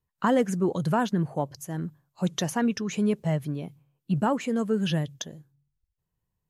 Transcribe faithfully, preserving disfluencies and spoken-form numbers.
Alex był odważnym chłopcem, choć czasami czuł się niepewnie i bał się nowych rzeczy.